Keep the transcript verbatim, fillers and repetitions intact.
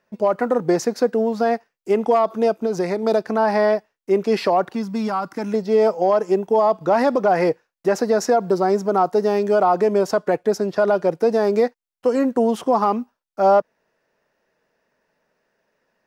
important और basic से tools हैं, इनको आपने अपने जहन में रखना है, इनकी शॉर्ट कीज भी याद कर लीजिए और इनको आप गाहे बगाहे जैसे जैसे आप डिज़ाइंस बनाते जाएंगे और आगे मेरे साथ प्रैक्टिस इंशाल्लाह करते जाएंगे तो इन टूल्स को हम